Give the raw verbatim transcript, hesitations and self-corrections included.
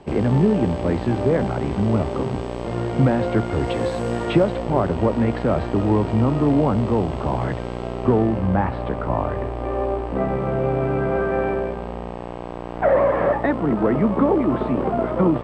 In a million places, they're not even welcome. Master Purchase, just part of what makes us the world's number one gold card. Gold MasterCard. Everywhere you go, you see them. Those